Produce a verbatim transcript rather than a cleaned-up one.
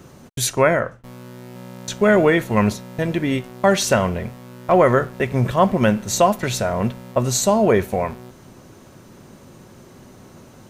to square. Square waveforms tend to be harsh sounding. However, they can complement the softer sound of the saw waveform.